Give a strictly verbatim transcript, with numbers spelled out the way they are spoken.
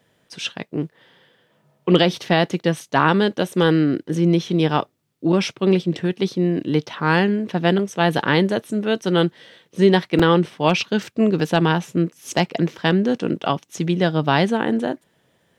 abzuschrecken. Und rechtfertigt das damit, dass man sie nicht in ihrer ursprünglichen tödlichen, letalen Verwendungsweise einsetzen wird, sondern sie nach genauen Vorschriften gewissermaßen zweckentfremdet und auf zivilere Weise einsetzt?